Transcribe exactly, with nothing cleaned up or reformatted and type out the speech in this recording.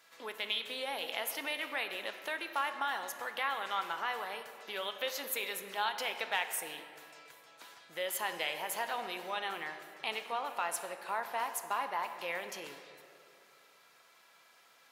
With an E P A estimated rating of thirty-five miles per gallon on the highway, fuel efficiency does not take a backseat. This Hyundai has had only one owner, and it qualifies for the Carfax buyback guarantee.